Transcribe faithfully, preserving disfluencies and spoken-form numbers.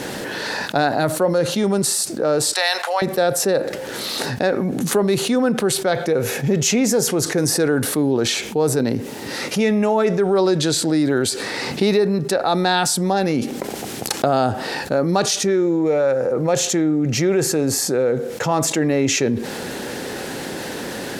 Uh, from a human uh, standpoint, that's it. Uh, from a human perspective, Jesus was considered foolish, wasn't he? He annoyed the religious leaders. He didn't amass money. Uh, uh, much to uh, much to Judas's uh, consternation.